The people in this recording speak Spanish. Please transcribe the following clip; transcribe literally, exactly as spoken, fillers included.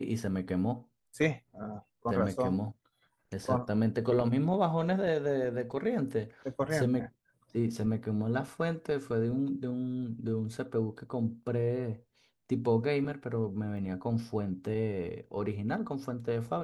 y se me quemó, Sí, ah, con se me razón. quemó. Con, Exactamente, con los mismos bajones de, de, de corriente. de Se corriente. me, sí, se me quemó la fuente, fue de un, de un, de un C P U que compré tipo gamer, pero me venía con fuente original, con fuente de fábrica.